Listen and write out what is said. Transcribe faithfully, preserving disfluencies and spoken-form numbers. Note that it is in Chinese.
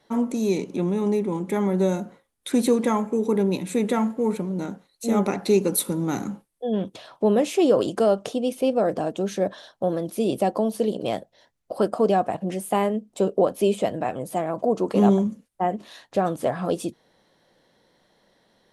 当地有没有那种专门的退休账户或者免税账户什么的，先要把这个存满。嗯，我们是有一个 KiwiSaver 的，就是我们自己在公司里面会扣掉百分之三，就我自己选的百分之三，然后雇主给到百分之三这样子，然后一起。